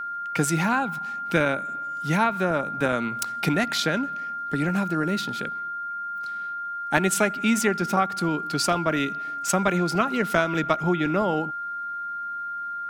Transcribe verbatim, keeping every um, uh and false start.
Because you have the you have the, the connection, but you don't have the relationship. And it's like easier to talk to, to somebody, somebody who's not your family, but who you know.